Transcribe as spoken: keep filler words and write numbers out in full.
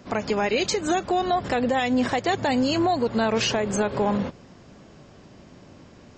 противоречить закону. Когда они хотят, они могут нарушать закон.